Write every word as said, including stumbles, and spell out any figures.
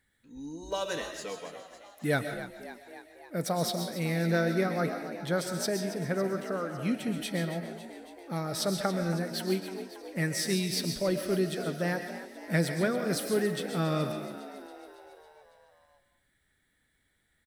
Loving it so far. Yeah. yeah. That's awesome. And uh, yeah, like Justin said, you can head over to our YouTube channel uh, sometime in the next week and see some play footage of that, as well as footage of